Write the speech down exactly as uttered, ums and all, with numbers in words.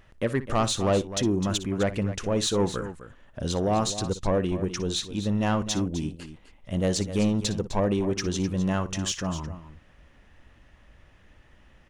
Every proselyte, too, must be reckoned twice over, as a loss to the party which was even now too weak, and as a gain to the party which was even now too strong.